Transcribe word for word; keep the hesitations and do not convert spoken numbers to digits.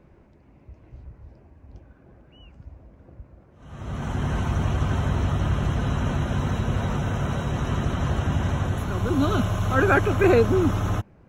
Skal du nå? Har du vært oppe i høyden?